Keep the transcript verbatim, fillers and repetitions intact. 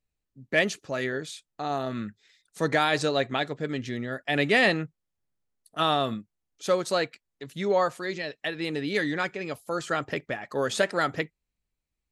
bench players um, for guys that like Michael Pittman Junior And again, um, so it's like, if you are a free agent at the end of the year, you're not getting a first round pick back or a second round pick